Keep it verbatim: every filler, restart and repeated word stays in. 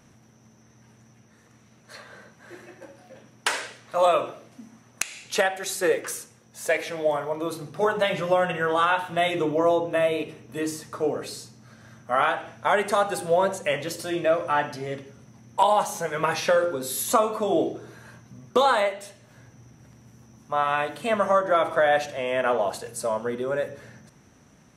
Hello. Chapter six, Section one. One of those important things you'll learn in your life, nay the world, nay this course. Alright? I already taught this once, and just so you know, I did awesome, and my shirt was so cool. But my camera hard drive crashed, and I lost it, so I'm redoing it.